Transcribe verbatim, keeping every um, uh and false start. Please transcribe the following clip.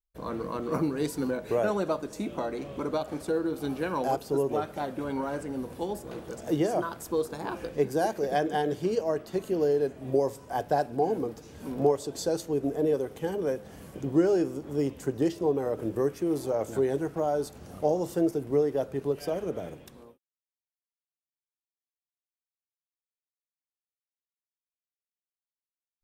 On, on, on race in America, right. Not only about the Tea Party, but about conservatives in general. Absolutely. What's this black guy doing rising in the polls like this? Yeah. It's not supposed to happen. Exactly, and, and he articulated more, at that moment, mm-hmm. more successfully than any other candidate, really the, the traditional American virtues, uh, free yeah. enterprise, all the things that really got people excited about him.